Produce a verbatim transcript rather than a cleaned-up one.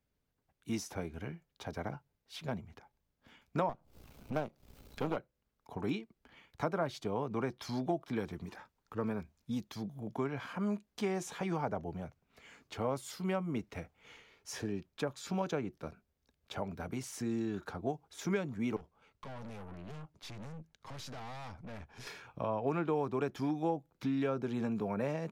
이스터 에그를 찾아라 시간입니다. 너와 나의 별별 고리. 다들 아시죠? 노래 두 곡 들려드립니다. 그러면 이 두 곡을 함께 사유하다 보면 저 수면 밑에 슬쩍 숨어져 있던 정답이 쓱 하고 수면 위로 꺼내 올려지는 것이다. 네. 어, 오늘도 노래 두 곡 들려드리는 동안에